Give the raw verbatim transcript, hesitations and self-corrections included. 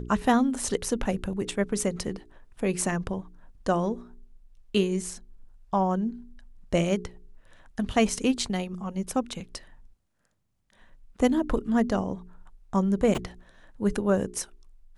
I found the slips of paper which represented, for example, doll, is, on, bed, and placed each name on its object. Then I put my doll on the bed with the words